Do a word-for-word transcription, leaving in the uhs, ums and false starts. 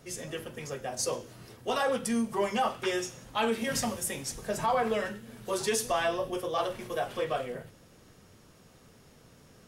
and different things like that. So what I would do growing up is I would hear some of the things, because how I learned was just by with a lot of people that play by ear.